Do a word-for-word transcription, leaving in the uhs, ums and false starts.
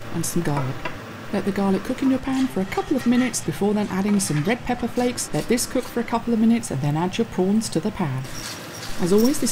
and some garlic. Let the garlic cook in your pan for a couple of minutes before then adding some red pepper flakes. Let this cook for a couple of minutes and then add your prawns to the pan. As always, this